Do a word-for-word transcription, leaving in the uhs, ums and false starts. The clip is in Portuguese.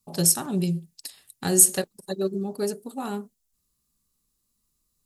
sabe? Às vezes você até consegue alguma coisa por lá.